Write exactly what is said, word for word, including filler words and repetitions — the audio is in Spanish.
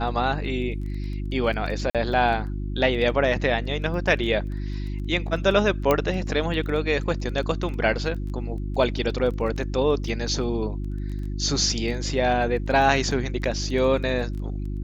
nada más. Y, y bueno, esa es la, la idea para este año y nos gustaría. Y en cuanto a los deportes extremos, yo creo que es cuestión de acostumbrarse. Como cualquier otro deporte, todo tiene su, su ciencia detrás y sus indicaciones.